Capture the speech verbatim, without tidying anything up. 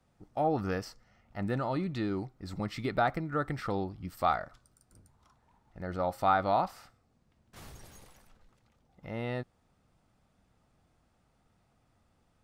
all of this, and then all you do is once you get back into direct control, you fire. And there's all five off. And